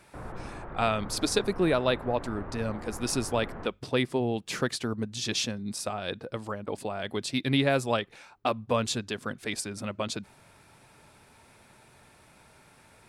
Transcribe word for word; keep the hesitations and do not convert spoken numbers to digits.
Um, specifically, I like Walter O'Dim because this is like the playful trickster magician side of Randall Flagg, which he and he has like a bunch of different faces and a bunch of